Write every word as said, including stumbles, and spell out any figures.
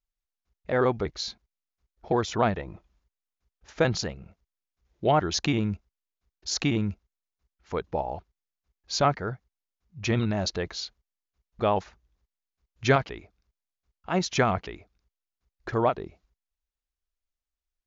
aerobics, horse riding, fencing, water skiing, skiing, football, soccer, gymnastics, golf, jockey, ice jockey, karate.